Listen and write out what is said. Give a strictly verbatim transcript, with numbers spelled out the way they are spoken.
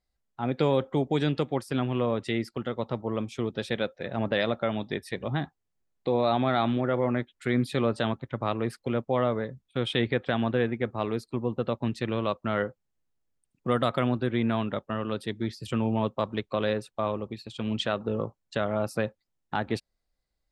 আমি তো টু পর্যন্ত পড়ছিলাম, হলো যে স্কুলটার কথা বললাম শুরুতে, সেটাতে আমাদের এলাকার মধ্যে ছিল, হ্যাঁ। তো আমার আম্মুর আবার অনেক ড্রিম ছিল যে আমাকে একটা ভালো স্কুলে পড়াবে। তো সেই ক্ষেত্রে আমাদের এদিকে ভালো স্কুল বলতে তখন ছিল হলো আপনার পুরো ঢাকার মধ্যে রিনাউন্ড আপনার হলো যে বিশিষ্ট নূর মোহাম্মদ পাবলিক কলেজ বা হলো বিশিষ্ট মুন্সি আব্দুর রউফ যারা আছে আগে,